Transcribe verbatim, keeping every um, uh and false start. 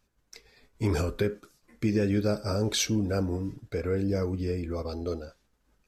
Imhotep pide ayuda a Anck-Su-Namun, pero ella huye y lo abandona.